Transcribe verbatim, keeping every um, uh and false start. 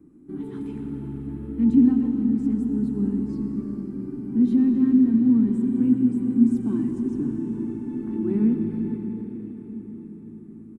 I love you. Don't you love it when he says those words? Le Jardin d'Amour is the fragrance that inspires his love. I wear it